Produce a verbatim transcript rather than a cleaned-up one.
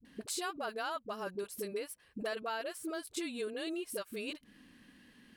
شاہ بگا بہادر سٕنٛدِس دربارس منٛز چھُ یونٲنی سٔفیٖر